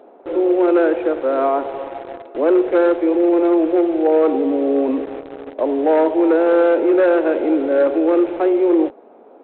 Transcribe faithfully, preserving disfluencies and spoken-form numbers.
ولا شفاعة والكافرون هم الظالمون. الله لا إله إلا هو الحي القيوم